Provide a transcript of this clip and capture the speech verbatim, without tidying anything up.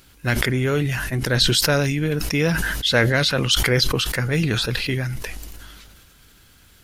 La criolla, entre asustada y divertida, rasgase los crespos cabellos del gigante.